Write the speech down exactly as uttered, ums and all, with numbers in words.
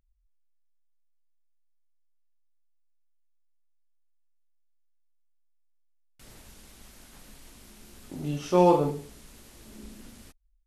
You show them.